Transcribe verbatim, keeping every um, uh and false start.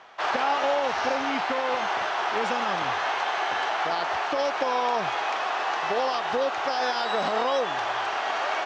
K O první kol je za nami. Tak toto bola bodka jak hrom.